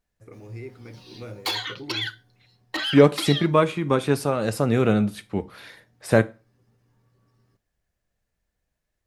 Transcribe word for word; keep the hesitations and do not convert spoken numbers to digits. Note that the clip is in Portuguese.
pra morrer, como é que. Mano, é cabuloso. Pior que sempre bate, bate essa, essa neura, né? Do tipo, será